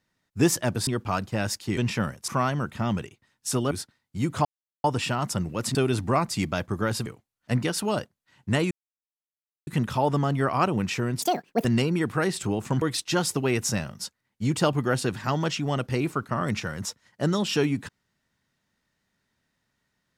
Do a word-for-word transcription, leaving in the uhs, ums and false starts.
This episode of your podcast queue. Insurance, crime, or comedy. Celebrities, you call all the shots on what's episode is brought to you by Progressive. And guess what? Now you can call them on your auto insurance too with the Name Your Price tool from Works, just the way it sounds. You tell Progressive how much you want to pay for car insurance, and they'll show you